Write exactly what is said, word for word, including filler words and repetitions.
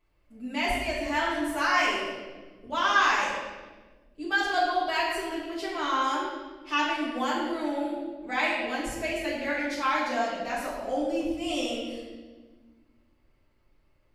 Messy as hell inside. Why? You might as well go back to living with your mom, having one room, right? One space that you're in charge of. If that's the only thing